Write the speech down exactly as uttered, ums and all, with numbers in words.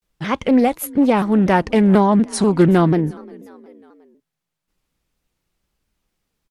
hat im letzten Jahrhundert enorm zugenommen.